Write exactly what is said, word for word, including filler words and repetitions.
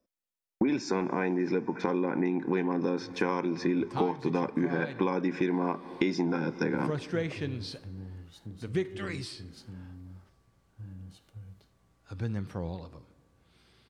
Wilson andis lõpuks alla ning võimaldas Charlesil kohtuda ühe plaadifirma esindajatega. Frustrations, the victories, I've been there for all of them.